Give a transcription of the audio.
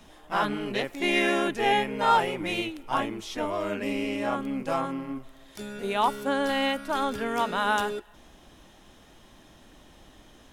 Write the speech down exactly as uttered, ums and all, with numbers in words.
And if you deny me, I'm surely undone. The awful little drummer